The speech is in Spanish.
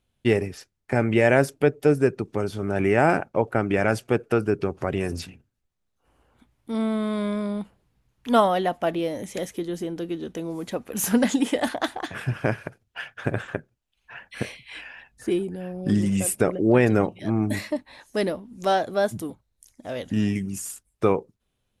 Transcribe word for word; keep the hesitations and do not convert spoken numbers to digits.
¿Quieres cambiar aspectos de tu personalidad o cambiar aspectos de tu apariencia? Mm, no, la apariencia, es que yo siento que yo tengo mucha personalidad. Sí, no me gusta Listo. tanto la Bueno, personalidad. mm, Bueno, va- vas tú. A ver. listo.